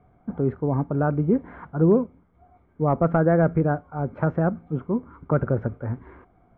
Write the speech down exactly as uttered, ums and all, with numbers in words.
तो इसको वहाँ पर ला दीजिए और वो वापस आ जाएगा, फिर अच्छा से आप उसको कट कर सकते हैं।